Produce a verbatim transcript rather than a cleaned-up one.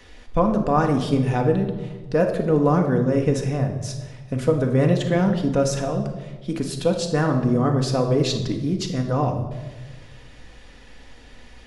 Upon the body he inhabited, death could no longer lay his hands, and from the vantage ground he thus held, he could stretch down the arm of salvation to each and all.